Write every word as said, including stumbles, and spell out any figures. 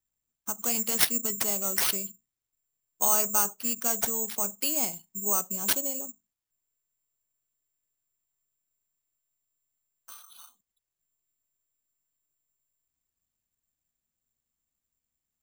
आपका इंटरेस्ट भी बच जाएगा उससे, और बाकी का जो फोर्टी है वो आप यहाँ से ले लो।